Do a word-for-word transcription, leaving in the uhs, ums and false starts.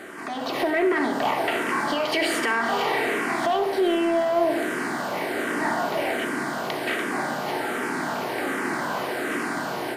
Thank you for my money back. Here's your stuff. Thank you.